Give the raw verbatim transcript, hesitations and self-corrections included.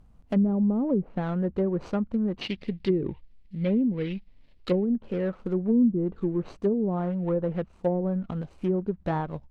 And now Molly found that there was something that she could do, namely, go and care for the wounded who were still lying where they had fallen on the field of battle.